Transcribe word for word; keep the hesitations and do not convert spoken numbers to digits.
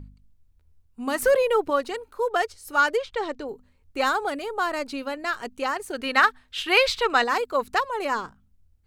મસૂરીનું ભોજન ખૂબ જ સ્વાદિષ્ટ હતું. ત્યાં મને મારા જીવનના અત્યાર સુધીના શ્રેષ્ઠ મલાઈ કોફ્તા મળ્યા.